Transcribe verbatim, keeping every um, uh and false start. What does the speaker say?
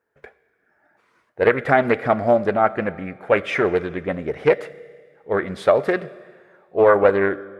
That every time they come home, they're not going to be quite sure whether they're going to get hit or insulted, or whether